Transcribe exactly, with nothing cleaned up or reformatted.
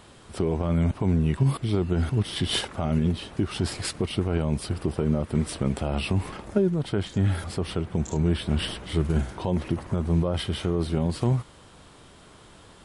pomniku, żeby uczcić pamięć tych wszystkich spoczywających tutaj na tym cmentarzu, a jednocześnie za wszelką pomyślność, żeby konflikt na Donbasie się rozwiązał.